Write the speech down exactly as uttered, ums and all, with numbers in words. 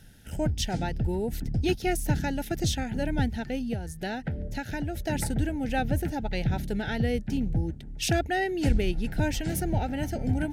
خرد شود گفت یکی از تخلفات شهردار منطقه یازده تخلف در صدور مجوز طبقه هفتم علاءالدین بود. شبنم میربیگی کارشناس معاونت امور